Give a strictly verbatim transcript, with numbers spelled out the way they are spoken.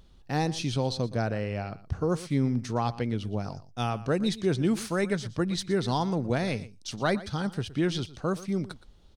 And she's also got a uh, perfume dropping as well. Uh, Britney Spears, new fragrance of Britney Spears on the way. It's right time for Spears' perfume